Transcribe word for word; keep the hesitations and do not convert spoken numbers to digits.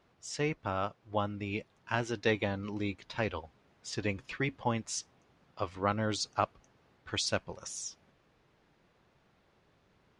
Saipa won the Azadegan League title, sitting three points of runners-up Persepolis.